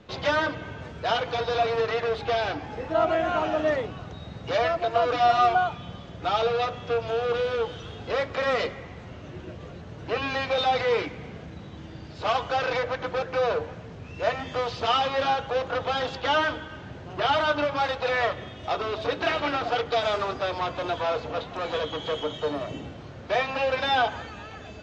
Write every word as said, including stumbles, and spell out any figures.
Scam ಯಾರ ಕಾಲದಲ್ಲಾಗಿದೆ? Reed scam ಎಂಟುನೂರ ನಲವತ್ತು ಮೂರು ಎಕರೆ ಇಲ್ಲಿಗಲ್ ಆಗಿ ಸಾಹುಕಾರರಿಗೆ ಬಿಟ್ಟುಕೊಟ್ಟು ಎಂಟು ಸಾವಿರ ಕೋಟಿ ರೂಪಾಯಿ ಸ್ಕ್ಯಾಮ್ ಯಾರಾದ್ರೂ ಮಾಡಿದ್ರೆ ಅದು ಸಿದ್ದರಾಮಯ್ಯ ಸರ್ಕಾರ ಅನ್ನುವಂತಹ ಮಾತನ್ನ ಬಹಳ ಸ್ಪಷ್ಟವಾಗಿ ಹೇಳಕ್ಕೆ ಇಚ್ಛಪಡ್ತೇನೆ. ಬೆಂಗಳೂರಿನ